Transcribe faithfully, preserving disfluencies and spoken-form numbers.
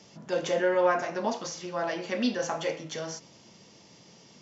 the general one like the more specific one like you can meet the subject teachers